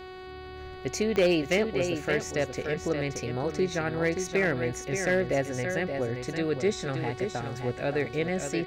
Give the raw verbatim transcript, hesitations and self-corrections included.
The two-day event was the first step to implementing multi-genre experiments and served as an exemplar to do additional hackathons with other N S C